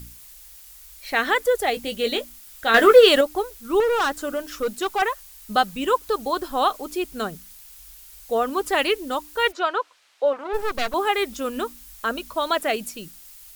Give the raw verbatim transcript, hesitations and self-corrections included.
সাহায্য চাইতে গেলে কারোরই এরকম রূঢ় আচরণ সহ্য করা বা বিরক্ত বোধ হওয়া উচিত নয়। কর্মচারীর ন্যক্কারজনক ও রূঢ় ব্যবহারের জন্য আমি ক্ষমা চাইছি।